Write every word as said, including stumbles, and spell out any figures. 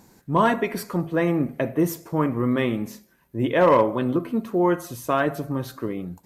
My biggest complaint at this point remains the error when looking towards the sides of my screen.